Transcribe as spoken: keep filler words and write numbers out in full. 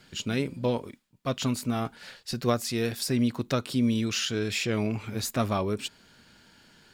Bo patrząc na sytuację w sejmiku, takimi już się stawały.